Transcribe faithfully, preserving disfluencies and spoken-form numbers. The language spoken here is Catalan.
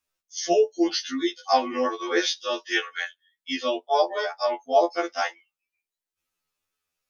Fou construït al nord-oest del terme i del poble al qual pertany.